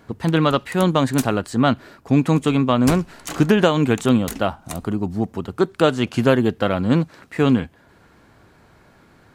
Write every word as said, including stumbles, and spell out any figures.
팬들마다 표현 방식은 달랐지만 공통적인 반응은 그들다운 결정이었다. 그리고 무엇보다 끝까지 기다리겠다라는 표현을